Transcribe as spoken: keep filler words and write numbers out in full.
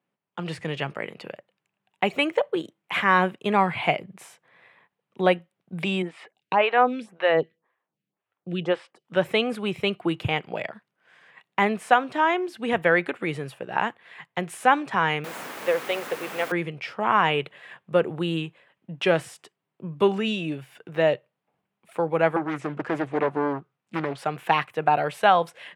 I'm just going to jump right into it. I think that we have in our heads, like, these items that we just, the things we think we can't wear. And sometimes we have very good reasons for that. And sometimes there are things that we've never even tried, but we just believe that for whatever reason, because of whatever, you know, some fact about ourselves,